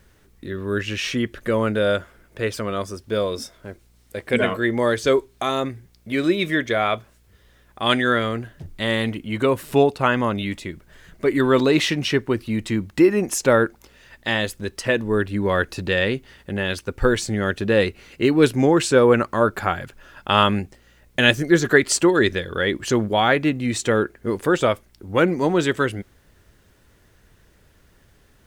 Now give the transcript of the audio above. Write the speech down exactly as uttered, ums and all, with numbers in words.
You were just sheep going to pay someone else's bills. I, I couldn't no. agree more. So um, you leave your job on your own and you go full-time on YouTube. But your relationship with YouTube didn't start as the Tedward you are today and as the person you are today. It was more so an archive. Um, and I think there's a great story there, right? So why did you start... Well, first off, when when was your first...